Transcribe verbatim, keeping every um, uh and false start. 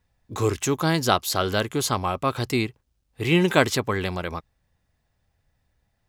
घरच्यो कांय जापसालदारक्यो सांबाळपाखातीर रीण काडचें पडलें मरे म्हाका.